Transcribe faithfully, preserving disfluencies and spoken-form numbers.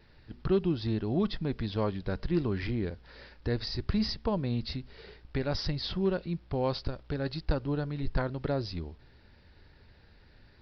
Produzir o último episódio da trilogia deve-se principalmente pela censura imposta pela ditadura militar no Brasil.